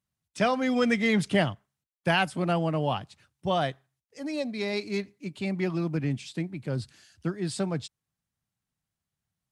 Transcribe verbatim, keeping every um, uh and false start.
Tell me when the games count. That's when I want to watch. But in the N B A, it, it can be a little bit interesting because there is so much